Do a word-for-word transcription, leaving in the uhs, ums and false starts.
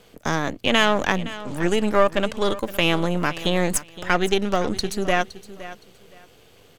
Uh, you know, I really didn't grow up in a political family. My parents probably didn't vote until two thousand.